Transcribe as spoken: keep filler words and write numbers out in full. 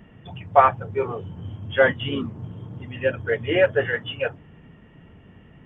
que passa pelo Jardim Emiliano Perneta, Jardim